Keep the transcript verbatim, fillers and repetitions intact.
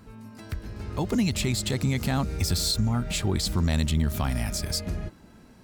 Opening a Chase checking account is a smart choice for managing your finances.